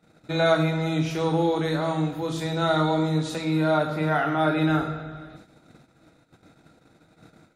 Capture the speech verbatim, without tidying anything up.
بالله من شرور أنفسنا ومن سيئات أعمالنا